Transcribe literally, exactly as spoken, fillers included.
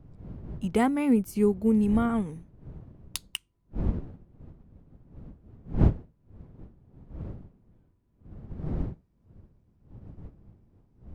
ìdá mẹ́rin tí ogún ní márùn-ún.